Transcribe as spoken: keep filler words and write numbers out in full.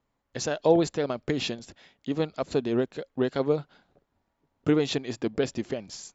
As I always tell my patients, even after they rec- recover, prevention is the best defense.